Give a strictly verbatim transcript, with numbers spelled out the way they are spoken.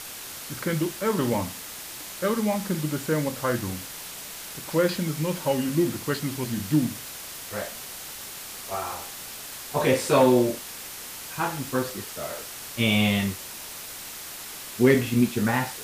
It can do everyone. Everyone can do the same what I do. The question is not how you look, the question is what you do. Right. Wow. Okay, so how did you first get started? And where did you meet your master?